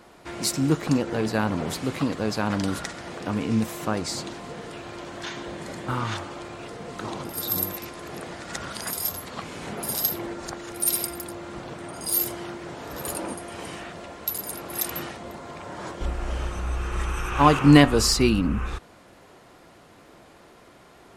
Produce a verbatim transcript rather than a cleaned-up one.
It's looking at those animals, looking at those animals, I mean, in the face. Oh, God, it was horrible. I've never seen